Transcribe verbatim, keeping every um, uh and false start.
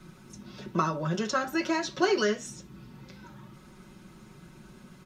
my one hundred Times the Cash playlist.